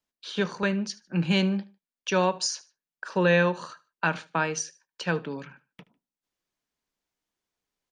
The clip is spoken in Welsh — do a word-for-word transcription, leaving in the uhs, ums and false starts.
lluwchwynt, nghyn, jobs, clewch, arfbais, tewdwr